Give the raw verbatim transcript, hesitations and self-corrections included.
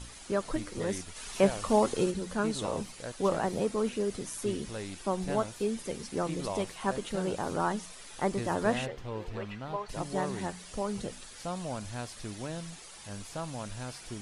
Your quickness, if called into counsel, will enable you to see from what instincts your mistakes habitually arise and the direction which most of them have pointed. Someone has to win and someone has to